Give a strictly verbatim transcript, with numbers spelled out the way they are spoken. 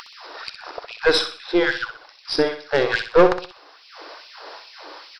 This here, same thing. Oh.